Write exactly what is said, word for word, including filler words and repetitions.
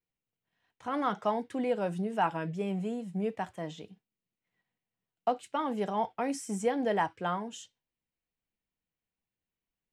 Prendre en compte tous les revenus vers un bien-vivre mieux partagé. Occupant environ un sixième de la planche,